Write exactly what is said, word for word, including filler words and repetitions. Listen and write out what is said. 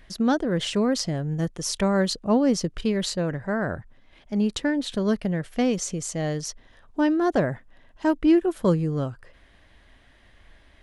His mother assures him that the stars always appear so to her, and he turns to look in her face. He says, "Why, Mother, how beautiful you look."